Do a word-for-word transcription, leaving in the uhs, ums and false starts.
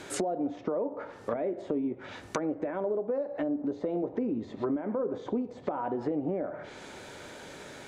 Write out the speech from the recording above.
flood and stroke, right? So you bring it down a little bit, and the same with these. Remember, the sweet spot is in here.